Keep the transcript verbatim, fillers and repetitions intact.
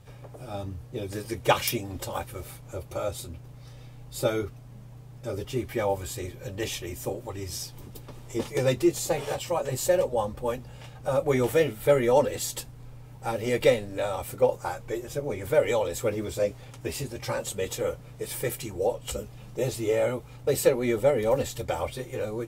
um, you know, the, the gushing type of, of person. So you know, the G P O obviously initially thought, well, he's, he, they did say, that's right, they said at one point, uh, well, you're very, very honest. And he again, uh, I forgot that bit, they said, well, you're very honest, when he was saying, this is the transmitter, it's fifty watts, and there's the aerial. They said, well, you're very honest about it, you know,